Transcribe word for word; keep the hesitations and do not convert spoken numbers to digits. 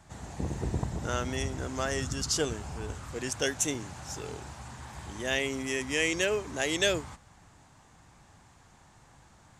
I mean, I'm out here just chilling for, for this thirteen. So, you ain't, you ain't know, now you know.